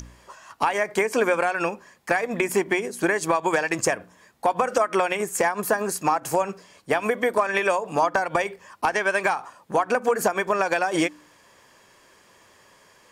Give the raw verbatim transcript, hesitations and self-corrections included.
ఆయా కేసుల వివరాలను క్రైమ్ డీసీపీ సురేష్ బాబు వెల్లడించారు. కొబ్బరి తోటలోని శాంసంగ్ స్మార్ట్ ఫోన్, ఎంవిపి కాలనీలో మోటార్ బైక్, అదేవిధంగా వడ్లపూడి సమీపంలో గల